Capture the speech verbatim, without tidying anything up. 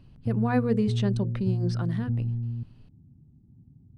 Yet why were these gentle beings unhappy?